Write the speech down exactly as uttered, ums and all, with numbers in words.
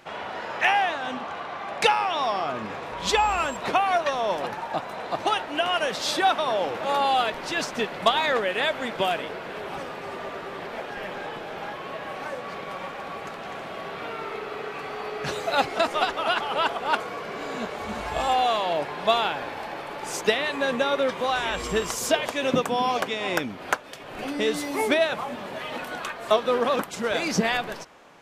And gone! Giancarlo putting on a show. Oh, just admire it, everybody. Oh, my. Stanton another blast, his second of the ball game, his fifth of the road trip. He's having